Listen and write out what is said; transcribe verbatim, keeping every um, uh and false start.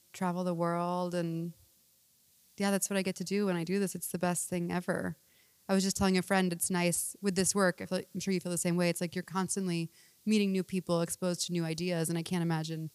travel the world. And yeah, that's what I get to do when I do this. It's the best thing ever. I was just telling a friend, it's nice with this work. I feel like, I'm sure you feel the same way. It's like you're constantly meeting new people, exposed to new ideas. And I can't imagine